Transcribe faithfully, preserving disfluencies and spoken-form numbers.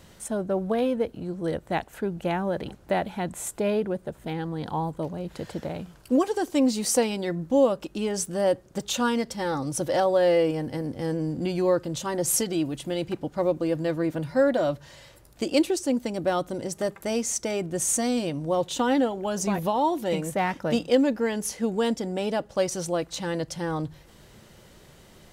So the way that you live, that frugality, that had stayed with the family all the way to today. One of the things you say in your book is that the Chinatowns of L A and, and, and New York and China City, which many people probably have never even heard of, the interesting thing about them is that they stayed the same. While China was right. evolving, exactly. the immigrants who went and made up places like Chinatown